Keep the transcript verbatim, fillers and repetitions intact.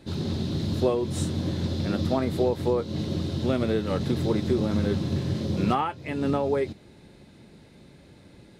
floats in a twenty-four foot limited or two forty-two limited, not in the no wake